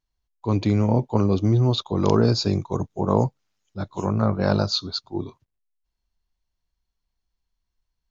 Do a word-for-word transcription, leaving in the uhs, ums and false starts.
Continuó con los mismos colores e incorporó la corona real a su escudo.